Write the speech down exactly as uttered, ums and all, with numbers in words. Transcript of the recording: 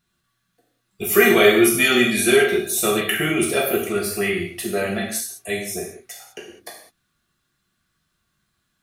The freeway was nearly deserted, so they cruised effortlessly to their next exit.